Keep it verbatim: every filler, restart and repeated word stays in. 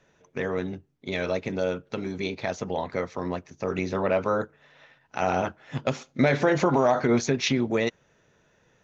there when, you know, like in the the movie Casablanca from like the thirties or whatever. Uh, a f- my friend from Morocco said she went